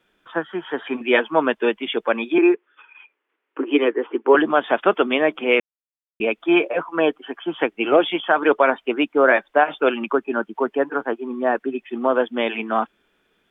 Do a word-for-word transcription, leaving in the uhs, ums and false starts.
σε συνδυασμό με το ετήσιο πανηγύρι που γίνεται στην πόλη μας αυτό το μήνα και εκεί έχουμε τις εξής εκδηλώσεις. Αύριο Παρασκευή και ώρα επτά στο Ελληνικό Κοινοτικό Κέντρο θα γίνει μια επίδειξη μόδας με ελληνοαφρικανικά